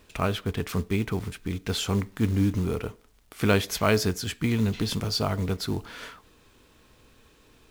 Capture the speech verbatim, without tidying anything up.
Streichquartett von Beethoven spielt, das schon genügen würde. Vielleicht zwei Sätze spielen, ein bisschen was sagen dazu